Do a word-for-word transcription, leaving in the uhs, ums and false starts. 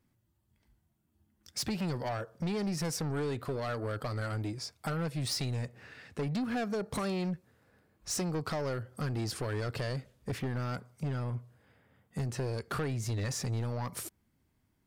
Speaking of art, MeUndies has some really cool artwork on their undies. I don't know if you've seen it. They do have their plain single color undies for you, okay? If you're not, you know, into craziness and you don't want